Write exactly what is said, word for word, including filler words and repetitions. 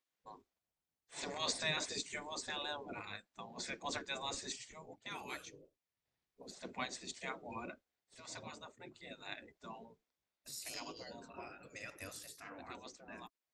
Se você assistiu, você lembra. Então você com certeza não assistiu, o que é ótimo. Você pode assistir agora, se você gosta da franquia, né? Então Sim, acaba tornando lá. Meu Deus, Star Wars. Acaba se tornando lá.